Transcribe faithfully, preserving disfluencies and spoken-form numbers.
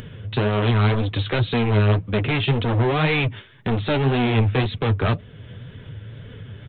So, you know, I was discussing a vacation to Hawaii, and suddenly in Facebook up